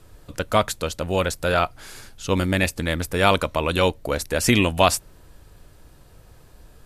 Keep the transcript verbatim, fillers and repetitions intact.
kaksitoista vuodesta ja Suomen menestyneimmästä jalkapallojoukkueesta ja silloin vasta